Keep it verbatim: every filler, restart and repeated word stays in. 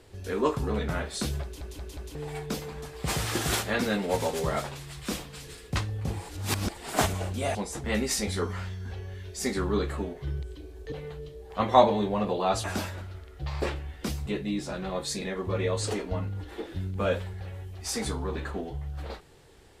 They look really nice. And then more bubble wrap. Yeah. Man, these things are these things are really cool. I'm probably one of the last to get these. I know I've seen everybody else get one, but these things are really cool.